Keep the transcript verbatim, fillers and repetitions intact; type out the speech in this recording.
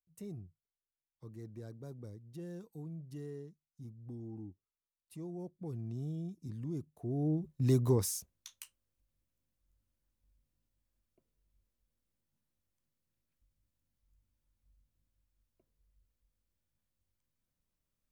Plantain, ọ̀gẹ̀dẹ̀ àgbagbà, jẹ́ oúnjẹ ìgboro tí ó wọ́pọ̀ ní ìlú Èkó, Lagos.